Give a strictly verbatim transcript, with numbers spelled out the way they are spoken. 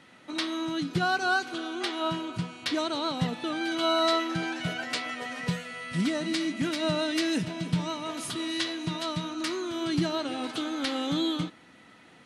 Yaradım, yaradım yeri göğü